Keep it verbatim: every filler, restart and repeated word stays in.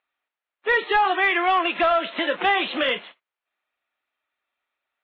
This elevator only goes to the basement!